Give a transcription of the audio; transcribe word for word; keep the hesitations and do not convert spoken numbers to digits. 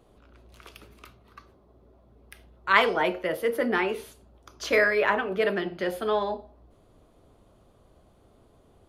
I like this. It's a nice cherry. I don't get a medicinal